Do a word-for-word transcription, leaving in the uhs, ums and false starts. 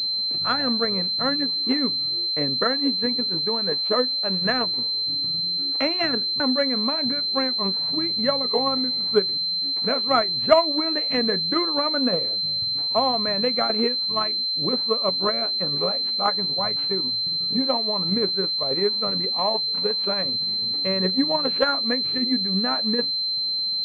I am bringing Ernest Hughes, and Bernice Jenkins is doing the church announcement. And I'm bringing my good friend from Sweet Yellow Corn, Mississippi. That's right, Joe Willie and the Deuteronomies. Oh, man, they got hits like Whisper a Prayer and Black Stockings, White Shoes. You don't want to miss this right here. It's going to be off the chain. And if you want to shout, make sure you do not miss